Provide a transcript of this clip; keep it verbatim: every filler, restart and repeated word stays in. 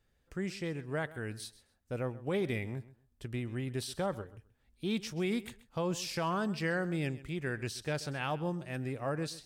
appreciated records that are waiting to be rediscovered. Each week, hosts Sean, Jeremy, and Peter discuss an album and the artist